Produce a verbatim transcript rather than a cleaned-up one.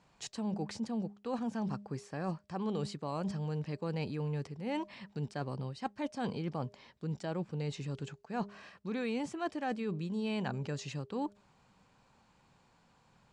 추천곡, 신청곡도 항상 받고 있어요. 단문 오십 원, 장문 백 원의 이용료 드는 문자번호 샵 팔공공일 번 문자로 보내주셔도 좋고요. 무료인 스마트 라디오 미니에 남겨주셔도